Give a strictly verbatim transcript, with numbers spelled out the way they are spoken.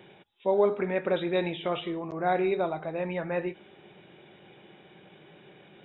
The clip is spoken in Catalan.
Fou el primer president i soci honorari de l'Acadèmia Mèdica.